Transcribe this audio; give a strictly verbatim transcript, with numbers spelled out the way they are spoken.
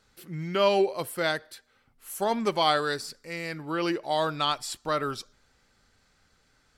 no effect from the virus and really are not spreaders.